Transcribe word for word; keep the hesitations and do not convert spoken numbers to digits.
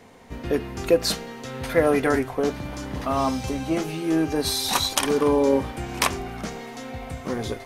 it gets fairly dirty quick. Um, they give you this little, where is it?